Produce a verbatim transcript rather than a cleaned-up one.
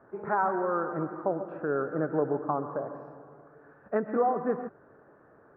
power and culture in a global context. And throughout this